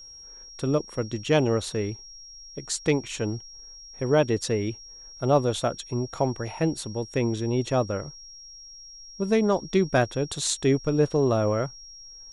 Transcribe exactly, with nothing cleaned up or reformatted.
to look for degeneracy, extinction, heredity, and other such incomprehensible things in each other? Would they not do better to stoop a little lower,